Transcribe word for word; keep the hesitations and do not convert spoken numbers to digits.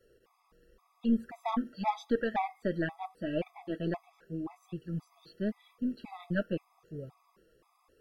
Insgesamt herrschte bereits seit langer Zeit eine relativ hohe Siedlungsdichte im Thüringer Becken vor.